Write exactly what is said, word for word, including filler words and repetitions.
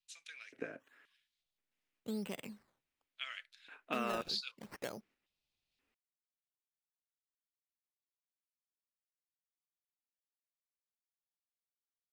something like that. Okay. All right. Uh, so, let's go.